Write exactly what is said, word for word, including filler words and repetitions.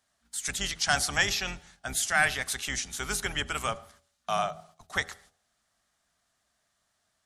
strategic transformation, and strategy execution. So this is going to be a bit of a, uh, a quick